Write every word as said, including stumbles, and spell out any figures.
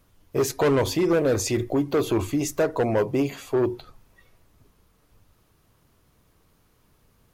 Es conocido en el circuito surfista como Big Foot.